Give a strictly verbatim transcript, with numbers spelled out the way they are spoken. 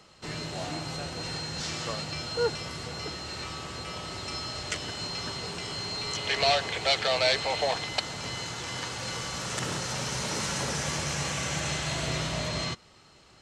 Be Martin, conductor on eight four four.